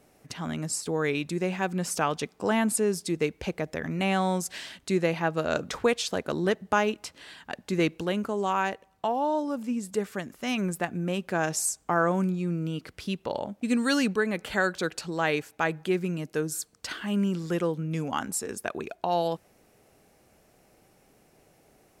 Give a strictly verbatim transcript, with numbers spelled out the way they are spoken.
telling a story? Do they have nostalgic glances? Do they pick at their nails? Do they have a twitch, like a lip bite? Uh, do they blink a lot? All of these different things that make us our own unique people. You can really bring a character to life by giving it those tiny little nuances that we all